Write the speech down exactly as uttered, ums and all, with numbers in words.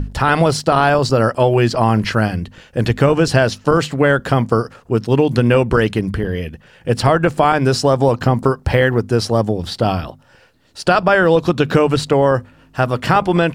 Timeless styles that are always on trend. And Tecovas has first wear comfort with little to no break-in period. It's hard to find this level of comfort paired with this level of style. Stop by your local Tecovas store, have a complimentary